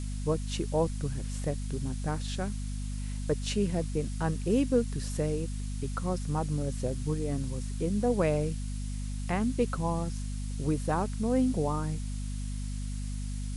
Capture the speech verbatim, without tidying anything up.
what she ought to have said to Natasha, but she had been unable to say it because Mademoiselle Bourienne was in the way, and because, without knowing why,